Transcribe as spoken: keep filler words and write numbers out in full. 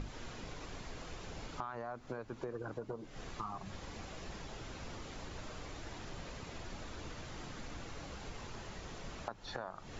हाँ यार, तो ऐसे तेरे घर पे तो। हाँ। अच्छा।